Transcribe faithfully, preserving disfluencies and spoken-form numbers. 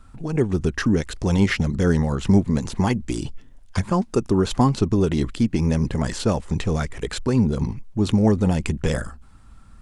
Whatever the true explanation of Barrymore's movements might be, I felt that the responsibility of keeping them to myself until I could explain them was more than I could bear.